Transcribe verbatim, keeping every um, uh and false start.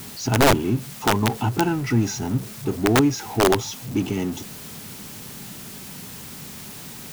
Suddenly, for no apparent reason, the boy's horse began to